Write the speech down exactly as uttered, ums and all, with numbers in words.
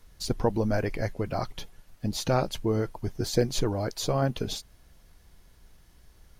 the problematic aqueduct and starts work with the Sensorite scientists.